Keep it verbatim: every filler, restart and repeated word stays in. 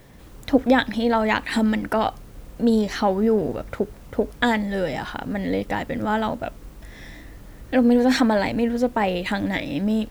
ทุกอย่างที่เราอยากทำมันก็มีเขาอยู่แบบทุกทุกอันเลยอะค่ะมันเลยกลายเป็นว่าเราแบบเราไม่รู้จะทำอะไรไม่รู้จะไปทางไหนไม่